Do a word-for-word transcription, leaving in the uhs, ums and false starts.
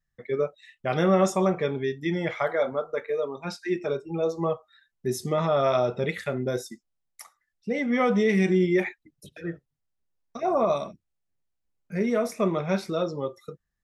كده. يعني انا مثلا كان بيديني حاجه ماده كده ملهاش اي تلاتين لازمه، اسمها تاريخ هندسي، تلاقيه بيقعد يهري يحكي مش عارف. اه، هي اصلا ملهاش لازمه.